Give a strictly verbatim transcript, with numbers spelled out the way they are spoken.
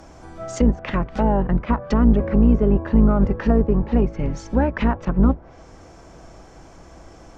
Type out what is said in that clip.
Since cat fur and cat dander can easily cling on to clothing places where cats have not